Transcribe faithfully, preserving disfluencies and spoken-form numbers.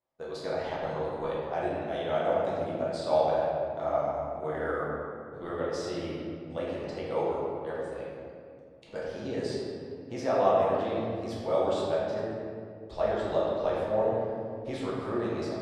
that was gonna happen really quick. I didn't, I- you know, I don't think anybody saw that, um, where we were gonna see Lincoln take over everything. But he is, he's got a lot of energy. He's well respected. Players love to play for him. He's recruiting. He's